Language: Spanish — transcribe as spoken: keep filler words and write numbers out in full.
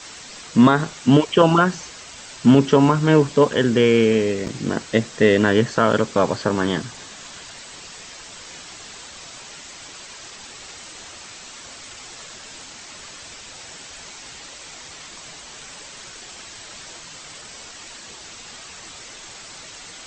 Más, mucho más, mucho más me gustó el de na- este, nadie sabe lo que va a pasar mañana.